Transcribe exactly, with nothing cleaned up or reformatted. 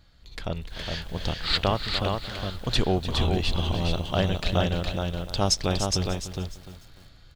kann, kann und dann starten kann. Und hier oben habe ich noch einmal eine kleine, kleine, kleine Taskleiste.